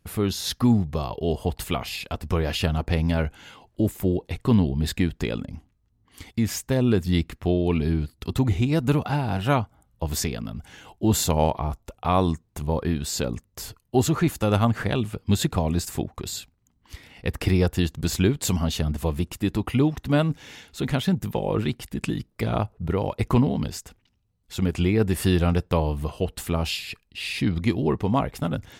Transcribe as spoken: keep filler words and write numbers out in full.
för Scuba och Hot Flush att börja tjäna pengar och få ekonomisk utdelning. Istället gick Paul ut och tog heder och ära av scenen och sa att allt var uselt, och så skiftade han själv musikaliskt fokus. Ett kreativt beslut som han kände var viktigt och klokt, men som kanske inte var riktigt lika bra ekonomiskt. Som ett led i firandet av Hot Flush tjugo år på marknaden